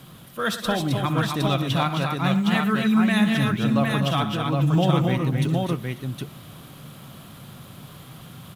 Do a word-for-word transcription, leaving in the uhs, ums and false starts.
first told me how much they love Cha-Cha, I never imagined their love for Cha-Cha would motivate them to